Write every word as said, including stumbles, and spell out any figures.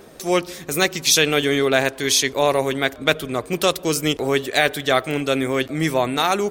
volt. Ez nekik is egy nagyon jó lehetőség arra, hogy meg be tudnak mutatkozni, hogy el tudják mondani, hogy mi van náluk.